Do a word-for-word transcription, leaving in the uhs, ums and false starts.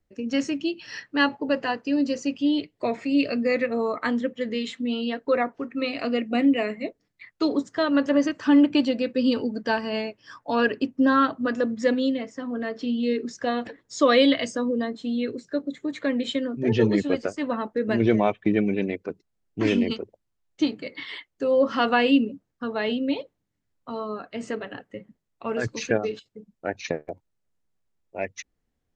जैसे कि मैं आपको बताती हूँ, जैसे कि कॉफी अगर अ, आंध्र प्रदेश में या कोरापुट में अगर बन रहा है, तो उसका मतलब ऐसे ठंड के जगह पे ही उगता है। और इतना मतलब जमीन ऐसा होना चाहिए, उसका सॉइल ऐसा होना चाहिए, उसका कुछ कुछ कंडीशन होता है, मुझे तो नहीं उस वजह पता। से वहां पे मुझे बनता है। माफ कीजिए, मुझे नहीं पता। मुझे नहीं पता। ठीक है। तो हवाई में हवाई में अ, ऐसा बनाते हैं और उसको फिर अच्छा। बेचते हैं। अच्छा। अच्छा।